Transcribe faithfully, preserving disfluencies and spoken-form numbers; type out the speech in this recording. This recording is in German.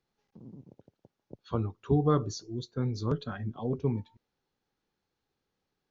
Von Oktober bis Ostern sollte ein Auto mit